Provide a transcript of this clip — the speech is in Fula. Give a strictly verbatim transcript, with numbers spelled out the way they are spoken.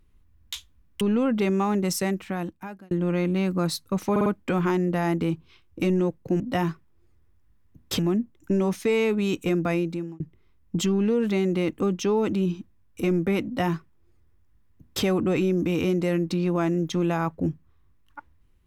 Julurde mawnde Central haa gallure Lagos ɗo fotto handade e nokku da kimon no feewi e mbaydi mon. Julurde nde ɗo jooɗi e beɗɗa kewɗo yimɓe e nder diiwan Julaaku.